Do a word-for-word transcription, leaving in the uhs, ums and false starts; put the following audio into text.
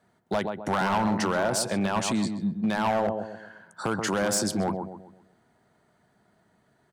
like, like brown, brown dress, dress, and now, and now she's now her dress is more